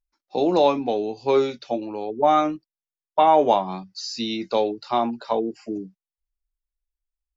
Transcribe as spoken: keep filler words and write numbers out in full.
好耐無去銅鑼灣巴華士道探舅父